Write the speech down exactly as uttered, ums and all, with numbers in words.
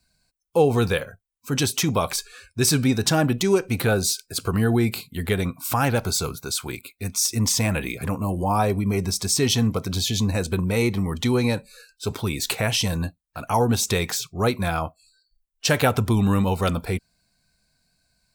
over there for just two bucks. This would be the time to do it because it's premiere week. You're getting five episodes this week. It's insanity. I don't know why we made this decision, but the decision has been made and we're doing it. So please cash in on our mistakes right now. Check out the Boom Room over on the Patreon.